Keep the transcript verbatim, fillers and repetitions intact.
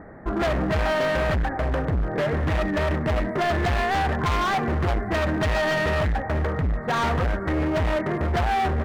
Geceler geceler ay geceler Çağrısı yedisler